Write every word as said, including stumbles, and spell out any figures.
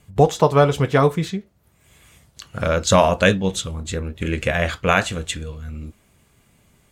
Botst dat wel eens met jouw visie? Uh, het zal altijd botsen, want je hebt natuurlijk je eigen plaatje wat je wil. En